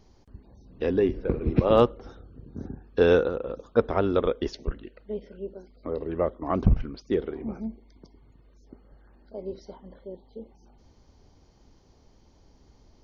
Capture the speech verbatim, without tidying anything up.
يا ليث الرباط قطعة للرئيس بورقيبة. ليث الرباط. الرباط ما عندهم في المستير الرباط. أليف صح من خيرتي.